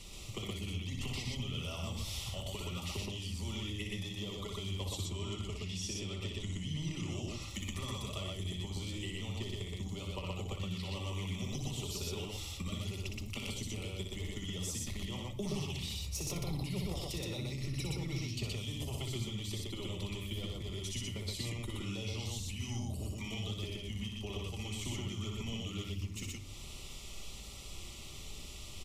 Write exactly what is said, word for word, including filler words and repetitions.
Le déclenchement de l'alarme entre la marchandise volée et des dégâts occasionnés par ce vol, le préjudice s'élève à quelques huit mille euros. Une plainte a été déposée et une enquête a été ouverte par la compagnie de gendarmerie de Montbron-sur-Cèdre. Malgré tout, la supérette a pu accueillir ses clients aujourd'hui. C'est un coup dur porté à l'agriculture biologique. Les professionnels du secteur ont en effet appris avec stupéfaction que l'agence Bio, groupement d'intérêt public pour la promotion et le développement de l'agriculture